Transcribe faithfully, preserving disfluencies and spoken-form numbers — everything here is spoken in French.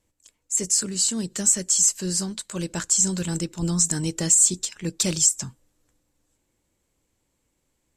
Cette solution est insatisfaisante pour les partisans de l'indépendance d'un État sikh, le Khalistan.